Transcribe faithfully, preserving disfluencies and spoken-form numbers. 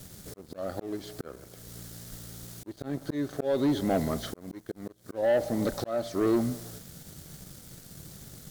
with thy Holy Spirit. We thank thee for these moments when we can withdraw from the classroom